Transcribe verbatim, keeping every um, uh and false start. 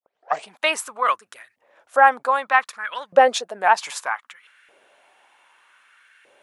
I can face the world again, for I am going back to my old bench at the Master's factory.